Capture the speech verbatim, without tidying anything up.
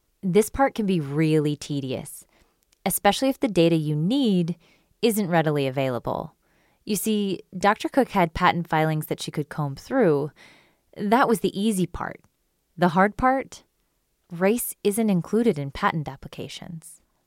This part can be really tedious, especially if the data you need isn't readily available. You see, Doctor Cook had patent filings that she could comb through. That was the easy part. The hard part? Race isn't included in patent applications.